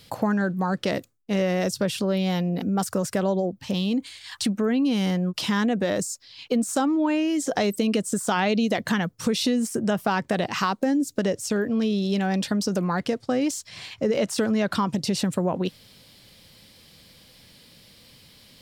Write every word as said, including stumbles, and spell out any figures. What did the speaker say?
cornered market, especially in musculoskeletal pain, to bring in cannabis. In some ways, I think it's society that kind of pushes the fact that it happens, but it's certainly, you know, in terms of the marketplace, it's certainly a competition for what we